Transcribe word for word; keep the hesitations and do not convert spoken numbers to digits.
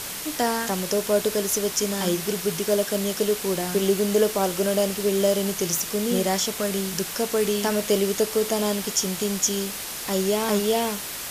ఇంకా తమతో పాటు కలిసి వచ్చిన ఐదుగురు బుద్ధి గల కన్యకలు కూడా పెళ్లి విందులో పాల్గొనడానికి వెళ్లారని తెలుసుకుని నిరాశపడి దుఃఖపడి తమ తెలివి తక్కువతనానికి చింతించి అయ్యా అయ్యా